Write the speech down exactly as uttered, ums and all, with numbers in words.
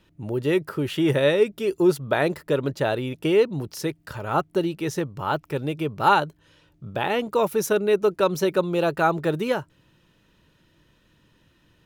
मुझे खुशी है कि उस बैंक कर्मचारी के मुझसे खराब तरीके से बात करने के बाद बैंक ऑफ़िसर ने तो कम से कम मेरा काम कर दिया।